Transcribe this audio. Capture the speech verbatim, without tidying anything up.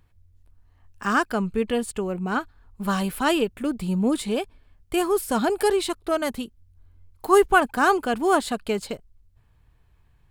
આ કમ્પ્યુટર સ્ટોરમાં વાઈ ફાઈ એટલું ધીમું છે તે હું સહન કરી શકતો નથી. કોઈ પણ કામ કરવું અશક્ય છે.